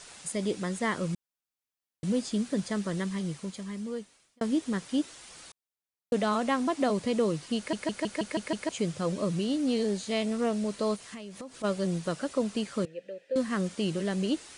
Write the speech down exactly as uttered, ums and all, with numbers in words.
xe điện bán ra ở bảy mươi chín phần trăm vào năm hai nghìn không trăm hai mươi theo Hitmarket. Điều đó đang bắt đầu thay đổi khi các các các các các các các truyền thống ở Mỹ như General Motors hay Volkswagen và các công ty khởi nghiệp đầu tư hàng tỷ đô la Mỹ